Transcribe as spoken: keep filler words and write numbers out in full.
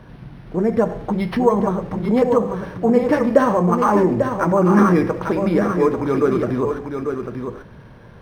unaita kujichua, kujinyeta, unahitaji dawa maalum ambayo nayo itakusaidia wewe kuliondoa hilo tatizo, kuliondoa hilo tatizo.